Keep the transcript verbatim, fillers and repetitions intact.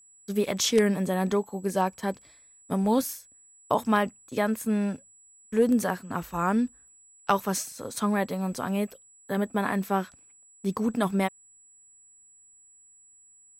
so wie Ed Sheeran in seiner Doku gesagt hat, man muss auch mal die ganzen blöden Sachen erfahren, auch was Songwriting und so angeht, damit man einfach die Guten auch mehr